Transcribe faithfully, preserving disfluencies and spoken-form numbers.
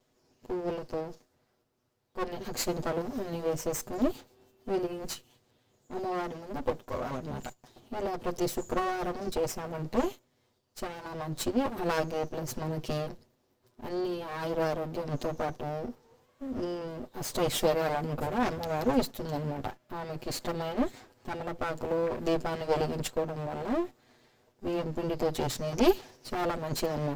పువ్వులతో కొన్ని అక్షింతలు అన్నీ వేసేసుకొని వెలిగించి అమ్మవారి ముందు పెట్టుకోవాలన్నమాట. ఇలా ప్రతి శుక్రవారం చేసామంటే చాలా మంచిది. అలాగే ప్లస్ మనకి అన్ని ఆయురారోగ్యంతో పాటు అష్టైశ్వర్యాలను కూడా అమ్మవారు ఇస్తుందన్నమాట. ఆమెకి ఇష్టమైన తమలపాకులు దీపాన్ని వెలిగించుకోవడం వల్ల బియ్యం పిండితో చేసినది చాలా మంచిదన్నమాట.